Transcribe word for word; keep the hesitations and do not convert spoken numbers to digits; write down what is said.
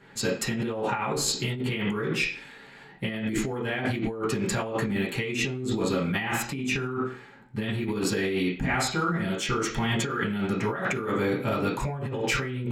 It's at Tyndall House in Cambridge. And before that, he worked in telecommunications, was a math teacher. Then he was a pastor and a church planter and then the director of a, uh, the Cornhill Training